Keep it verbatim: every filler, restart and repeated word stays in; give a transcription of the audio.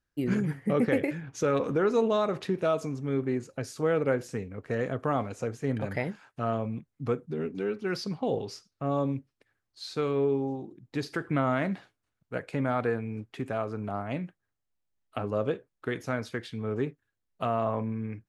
You. Okay, so there's a lot of two thousands movies. I swear that I've seen. Okay, I promise I've seen them. Okay. Um, but there, there, there's some holes. Um, so District Nine, that came out in two thousand nine. I love it. Great science fiction movie. Um,